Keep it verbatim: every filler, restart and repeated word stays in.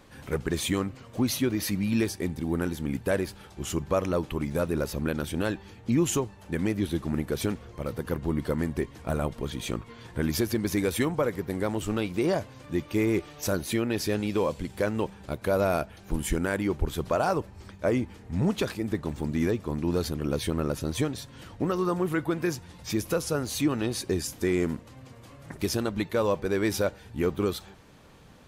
represión, juicio de civiles en tribunales militares, usurpar la autoridad de la Asamblea Nacional y uso de medios de comunicación para atacar públicamente a la oposición. Realicé esta investigación para que tengamos una idea de qué sanciones se han ido aplicando a cada funcionario por separado. Hay mucha gente confundida y con dudas en relación a las sanciones. Una duda muy frecuente es si estas sanciones este, que se han aplicado a PDVSA y a otros